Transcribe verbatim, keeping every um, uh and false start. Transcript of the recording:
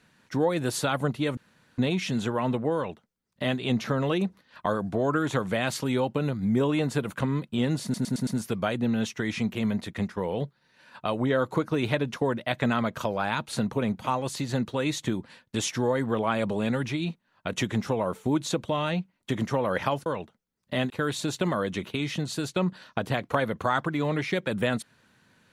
destroy the sovereignty of nations around the world. And internally, our borders are vastly open, millions that have come in since, since the Biden administration came into control. Uh, we are quickly headed toward economic collapse and putting policies in place to destroy reliable energy, uh, to control our food supply, to control our health world and care system, our education system, attack private property ownership, advance